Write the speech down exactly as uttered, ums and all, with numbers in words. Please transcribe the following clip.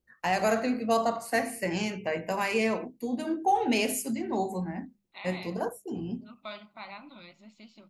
Aí agora eu tenho que voltar para sessenta. Então aí é, tudo é um começo de novo, né? É tudo É, assim. não pode parar, não. Exercício